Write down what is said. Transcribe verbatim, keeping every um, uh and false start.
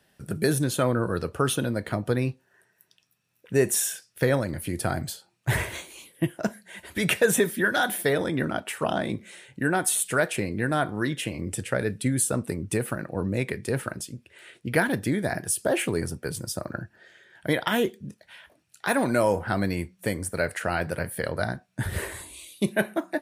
the business owner or the person in the company that's failing a few times. Because if you're not failing, you're not trying, you're not stretching, you're not reaching to try to do something different or make a difference. You, you got to do that, especially as a business owner. I mean, I, I don't know how many things that I've tried that I've failed at. You know,